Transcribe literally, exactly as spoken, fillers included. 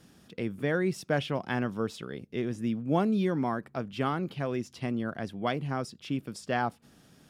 a very special anniversary. It was the one-year mark of John Kelly's tenure as White House Chief of Staff.